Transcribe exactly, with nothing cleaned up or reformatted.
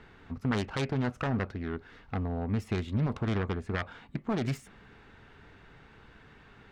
つまり対等に扱うんだというあのメッセージにも取れるわけですが、一方で実際